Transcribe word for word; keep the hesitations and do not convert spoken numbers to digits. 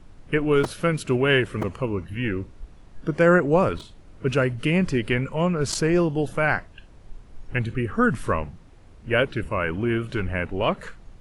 It was fenced away from the public view, but there it was, a gigantic and unassailable fact, and to be heard from. Yet if I lived and had luck,